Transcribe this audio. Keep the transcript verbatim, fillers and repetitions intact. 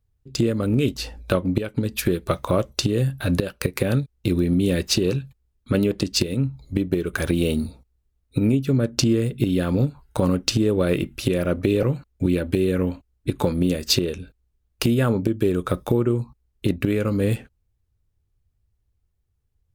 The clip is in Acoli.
tye mangic dok byek me cwer pa kot tye adek keken i wi mia acel ma nyuti ceng bibedo ka ryeny. Ngico ma tye i yamo kono tye wa i pyera abiro wi abiro i kom mia acel. Ki yamo bibedo ka kodo i dwiro me